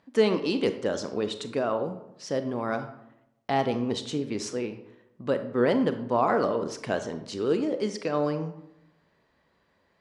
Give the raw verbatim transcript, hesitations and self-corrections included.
"Thing Edith doesn't wish to go," said Nora, adding mischievously, "but Brenda Barlow's cousin Julia is going."